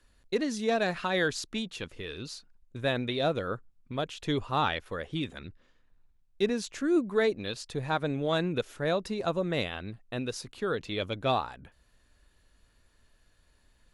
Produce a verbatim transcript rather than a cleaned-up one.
It is yet a higher speech of his than the other, much too high for a heathen. It is true greatness to have in one the frailty of a man and the security of a God.